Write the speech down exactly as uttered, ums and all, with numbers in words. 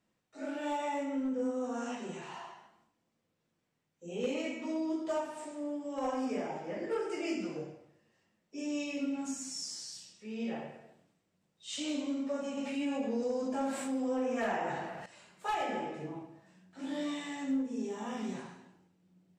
Prendo aria e butta fuori aria. Gli ultimi due. Inspira. Scendi un po' di più, butta fuori aria. Fai l'ultimo. Prendi aria